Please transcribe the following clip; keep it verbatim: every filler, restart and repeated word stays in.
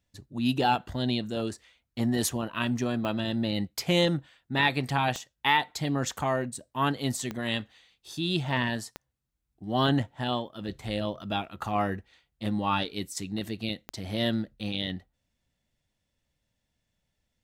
We got plenty of those in this one. I'm joined by my man, Tim McIntosh at Timmer's Cards on Instagram. He has one hell of a tale about a card and why it's significant to him and